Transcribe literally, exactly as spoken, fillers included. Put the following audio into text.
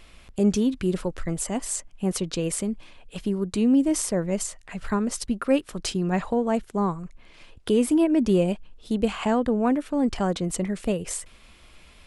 "Indeed, beautiful princess," answered Jason, "if you will do me this service, I promise to be grateful to you my whole life long." Gazing at Medea, he beheld a wonderful intelligence in her face.